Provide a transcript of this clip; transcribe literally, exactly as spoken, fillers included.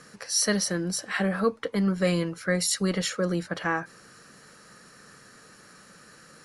citizens had hoped in vain for a Swedish relief attack.